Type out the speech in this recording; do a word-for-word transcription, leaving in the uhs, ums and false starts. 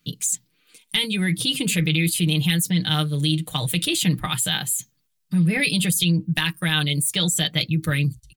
techniques. And you were a key contributor to the enhancement of the lead qualification process. A very interesting background and skill set that you bring.